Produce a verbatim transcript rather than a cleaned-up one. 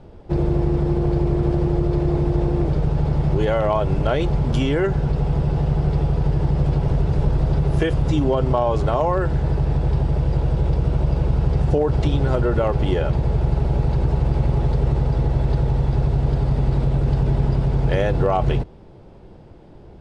We are on ninth gear, fifty-one miles an hour, fourteen hundred R P M. And dropping.